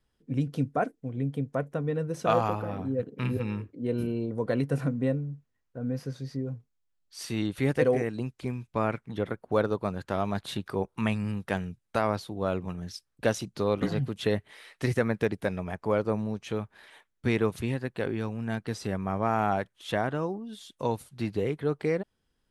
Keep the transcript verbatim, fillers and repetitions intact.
Linkin Park, pues, Linkin Park también es de esa época Ah, y el, y el, ujú. y el vocalista también, también se suicidó. Sí, fíjate que de Pero Linkin Park yo recuerdo cuando estaba más chico, me encantaba su álbum, es- casi todos los escuché, tristemente ahorita no me acuerdo mucho, pero fíjate que había una que se llamaba Shadows of the Day, creo que era.